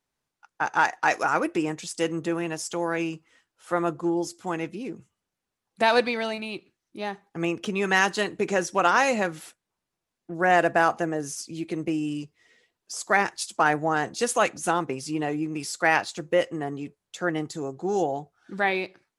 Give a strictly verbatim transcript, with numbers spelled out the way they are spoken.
I, I, I would be interested in doing a story from a ghoul's point of view. That would be really neat. Yeah. I mean, can you imagine? Because what I have read about them is you can be scratched by one, just like zombies, you know, you can be scratched or bitten and you turn into a ghoul. Right.